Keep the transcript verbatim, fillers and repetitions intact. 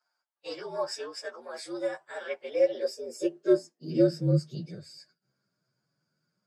El humo se usa como ayuda a repeler los insectos y los mosquitos.